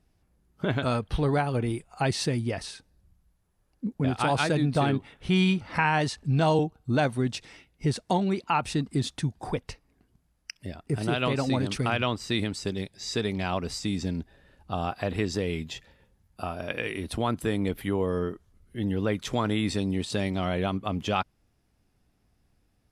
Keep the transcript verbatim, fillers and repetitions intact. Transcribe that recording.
uh, plurality, I say yes. When yeah, it's all I, said I and done, too. He has no leverage. His only option is to quit. Yeah, if, and if I don't they don't see want him, to train. I don't see him sitting sitting out a season uh, at his age. Uh, it's one thing if you're in your late twenties and you're saying, "All right, I'm I'm jock."